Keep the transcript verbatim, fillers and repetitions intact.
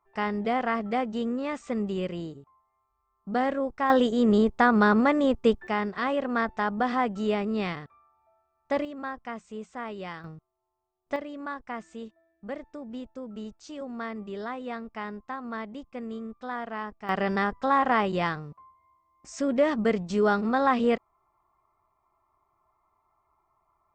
mengeluarkan darah dagingnya sendiri. Baru kali ini Tama menitikkan air mata bahagianya. Terima kasih sayang. Terima kasih. Bertubi-tubi ciuman dilayangkan Tama di kening Clara karena Clara yang sudah berjuang melahirkan